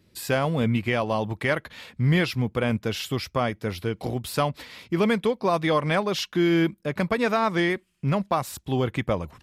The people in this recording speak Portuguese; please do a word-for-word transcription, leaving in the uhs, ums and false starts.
a Miguel Albuquerque, mesmo perante as suspeitas de corrupção, e lamentou, Cláudia Ornelas, que a campanha da A D não passe pelo arquipélago.